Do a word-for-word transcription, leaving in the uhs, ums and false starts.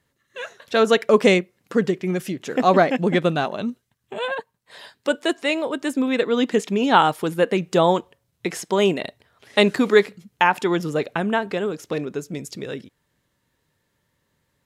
Which I was like, okay, predicting the future. All right, we'll give them that one. But the thing with this movie that really pissed me off was that they don't explain it. And Kubrick afterwards was like, I'm not going to explain what this means to me. Like,